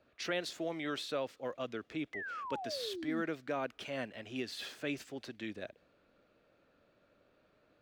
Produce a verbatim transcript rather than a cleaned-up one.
transform yourself or other people, but the Spirit of God can, and he is faithful to do that.